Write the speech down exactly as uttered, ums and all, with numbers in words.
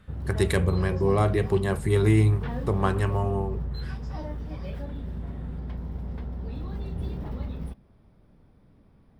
Ketika bermain bola dia punya feeling temannya mau